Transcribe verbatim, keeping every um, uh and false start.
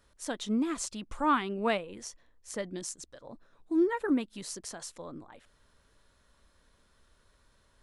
"Such nasty, prying ways," said Missus Biddle, "will never make you successful in life."